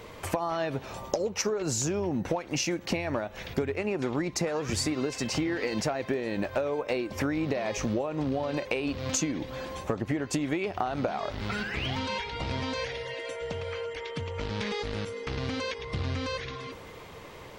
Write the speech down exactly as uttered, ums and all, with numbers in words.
five Ultra Zoom point and shoot camera. Go to any of the retailers you see listed here and type in zero eight three dash one one eight two. For Computer T V, I'm Bauer.